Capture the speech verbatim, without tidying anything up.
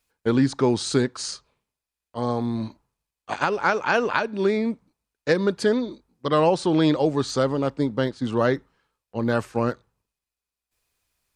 at least go six. Um, I I I I'd lean Edmonton, but I'd also lean over seven. I think Banksy's right on that front.